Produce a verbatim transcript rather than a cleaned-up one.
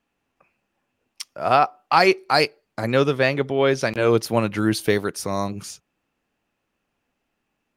Uh, I I I know the Vengaboys. I know it's one of Drew's favorite songs.